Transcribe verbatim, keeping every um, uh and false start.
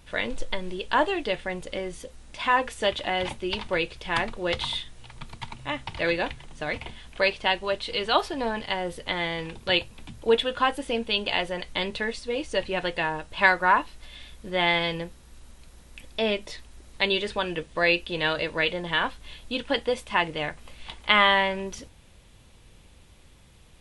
different. And the other difference is tags such as the break tag, which, ah, there we go, sorry, break tag, which is also known as an, like, which would cause the same thing as an enter space. So if you have like a paragraph, then it, and you just wanted to break, you know, it right in half, you'd put this tag there. And